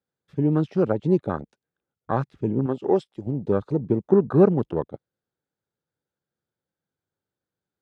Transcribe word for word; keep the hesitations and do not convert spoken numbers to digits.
فِلمہِ منٛز چھُ رجنی کانت. اتھ فِلمہِ منٛز اوس تِہُنٛد دٲخلہٕ بِلکُل غٲر مُتوقع.